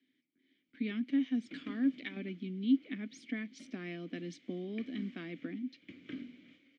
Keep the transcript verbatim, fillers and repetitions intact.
Priyanka has carved out a unique abstract style that is bold and vibrant.